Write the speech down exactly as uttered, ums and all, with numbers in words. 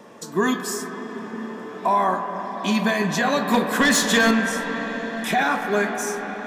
Groups are evangelical Christians, Catholics,